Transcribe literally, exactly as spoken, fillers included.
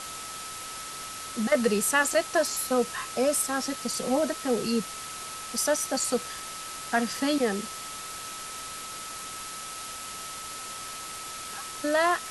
بدري الساعة ستة الصبح. ايه الساعة ستة الصبح؟ هو ده التوقيت، الساعة ستة الصبح حرفيا. لا